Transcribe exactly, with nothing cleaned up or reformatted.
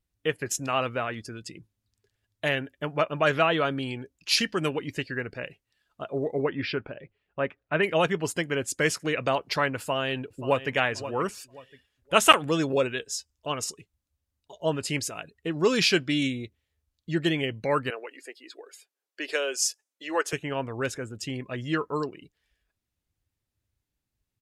if it's not of value to the team. And, and by value, I mean cheaper than what you think you're going to pay uh, or, or what you should pay. Like, I think a lot of people think that it's basically about trying to find, find what the guy is worth. The, the, That's not really what it is, honestly, on the team side. It really should be you're getting a bargain on what you think he's worth, because you are taking on the risk as the team a year early.